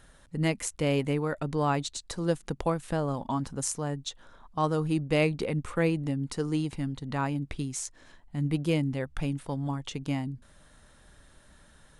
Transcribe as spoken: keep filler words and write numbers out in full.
The next day they were obliged to lift the poor fellow onto the sledge, although he begged and prayed them to leave him to die in peace and begin their painful march again.